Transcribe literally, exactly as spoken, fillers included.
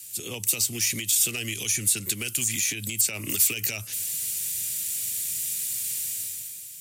Obcas musi mieć co najmniej osiem centymetrów i średnica fleka